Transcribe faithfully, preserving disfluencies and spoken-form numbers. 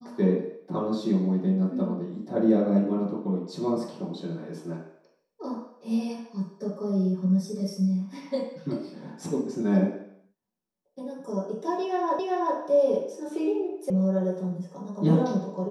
くて楽しい思い出になっうん。たので、イタリアが今のところ一番好きかもしれないですね。あ、えー、あったかい話ですね。そうですえ、ね。え、なんか、イタリア、イタリアで、そのフィレンツェ回られたんですか？なんかいや、ミラノとか